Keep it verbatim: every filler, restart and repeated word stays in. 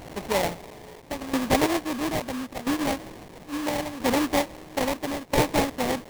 espera. Necesitamos recurrir a administrativas, un modelo diferente, poder tener casas, poder